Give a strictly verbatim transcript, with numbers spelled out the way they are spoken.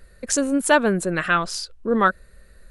Sixes and sevens in the house, remarked